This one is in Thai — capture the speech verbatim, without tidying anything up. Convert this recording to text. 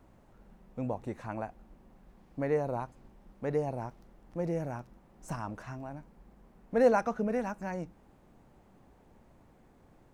มึงบอกกี่ครั้งแล้วไม่ได้รักไม่ได้รักไม่ได้รักสามครั้งแล้วนะไม่ได้รักก็คือไม่ได้รักไง